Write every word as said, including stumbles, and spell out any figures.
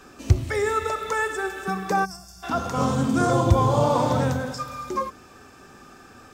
Feel the presence of God upon the waters.